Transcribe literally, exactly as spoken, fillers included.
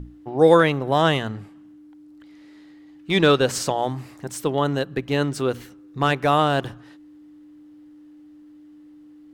roaring lion. You know this psalm. It's the one that begins with, "My God,